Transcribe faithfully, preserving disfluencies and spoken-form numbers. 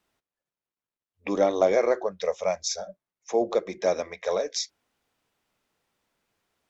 Durant la guerra contra França fou capità de miquelets.